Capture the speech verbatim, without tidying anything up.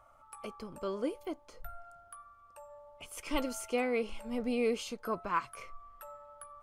I don't believe it. It's kind of scary. Maybe you should go back.